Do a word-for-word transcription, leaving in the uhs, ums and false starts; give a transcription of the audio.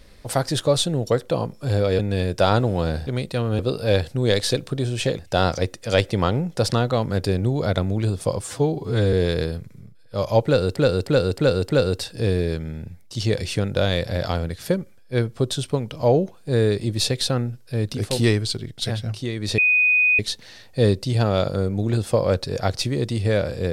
Og faktisk også nogle rygter om, og der er nogle medier, men jeg ved, at nu er jeg ikke selv på de sociale. Der er rigtig, rigtig mange, der snakker om, at nu er der mulighed for at få øh, opladet, bladet, bladet, bladet, bladet, øh, de her Hyundai Ioniq fem øh, på et tidspunkt, og øh, E V sekseren. Øh, de får, Kia E V seks, ja. Ja, Kia E V seks. Øh, de har øh, mulighed for at aktivere de her